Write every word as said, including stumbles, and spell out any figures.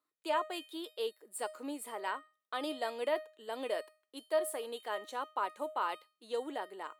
त्यापैकी एक जखमी झाला आणि लंगडत लंगडत इतर सैनिकांच्या पाठोपाठ येऊ लागला.